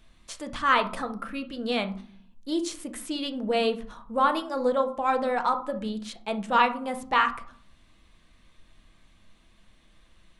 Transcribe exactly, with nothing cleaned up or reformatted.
the tide come creeping in, each succeeding wave running a little farther up the beach and driving us back